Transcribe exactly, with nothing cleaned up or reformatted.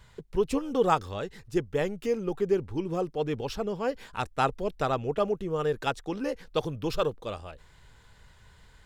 প্রচণ্ড রাগ হয় যে ব্যাঙ্কের লোকেদের ভুলভাল পদে বসানো হয় আর তারপর তারা মোটামুটি মানের কাজ করলে তখন দোষারোপ করা হয়।